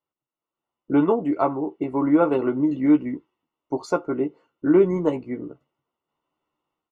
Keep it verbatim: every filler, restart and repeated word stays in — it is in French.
Le nom du hameau évolua vers le milieu du pour s'appeler Leuninagum.